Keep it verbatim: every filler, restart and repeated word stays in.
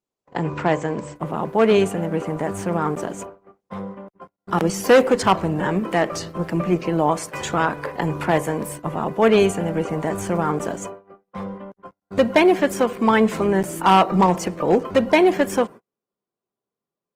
and presence of our bodies and everything that surrounds us. I was so caught up in them that we completely lost track and presence of our bodies and everything that surrounds us. The benefits of mindfulness are multiple. The benefits of